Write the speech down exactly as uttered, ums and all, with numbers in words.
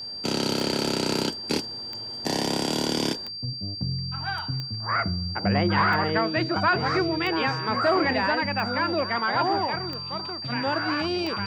Els que us deixo salts aquí un moment i m'esteu organitzant aquest escàndol, que m'agafo el carro i us porto el frac. Mardi!